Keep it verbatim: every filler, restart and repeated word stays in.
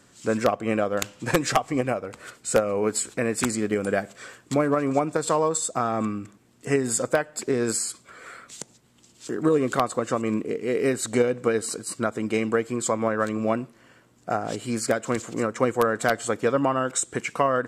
then dropping another, then dropping another. So it's and it's easy to do in the deck. I'm only running one Thestalos. Um, his effect is really inconsequential. I mean, it, it's good, but it's it's nothing game breaking. So I'm only running one. Uh, he's got twenty-four, you know, twenty-four attack just like the other monarchs. Pitch a card,